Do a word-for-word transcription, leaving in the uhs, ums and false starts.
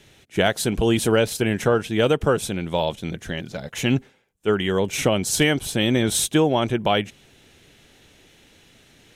Jackson police arrested and charged the other person involved in the transaction. thirty-year-old Sean Sampson is still wanted by